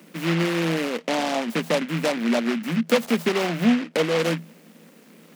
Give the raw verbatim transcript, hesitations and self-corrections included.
venez en soixante-dix ans, vous l'avez dit. Qu'est-ce que selon vous, elle aurait